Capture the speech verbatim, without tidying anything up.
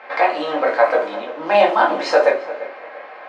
Kan ingin berkata begini, memang bisa terjadi.